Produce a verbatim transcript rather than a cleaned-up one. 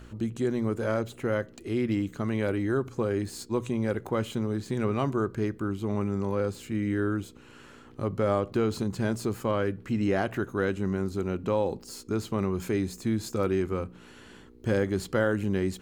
beginning with abstract eighty, coming out of your place, looking at a question we've seen a number of papers on in the last few years about dose-intensified pediatric regimens in adults. This one of a phase two study of a PEG asparaginase